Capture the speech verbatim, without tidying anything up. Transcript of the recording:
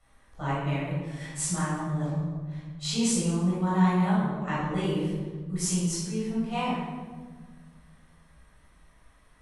replied Mary, smiling a little. "She's the only one I know, I believe, who seems free from care."